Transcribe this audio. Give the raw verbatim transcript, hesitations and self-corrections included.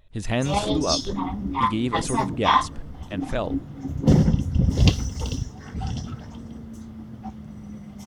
His hands flew up, he gave a sort of gasp, and fell.